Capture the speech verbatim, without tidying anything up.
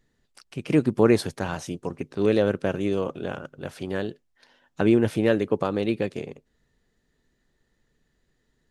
Que creo que por eso estás así, porque te duele haber perdido la, la final. Había una final de Copa América que,